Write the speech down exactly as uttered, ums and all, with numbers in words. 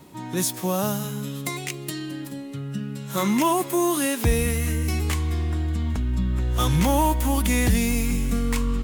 L'espoir, un mot pour rêver, un mot pour guérir.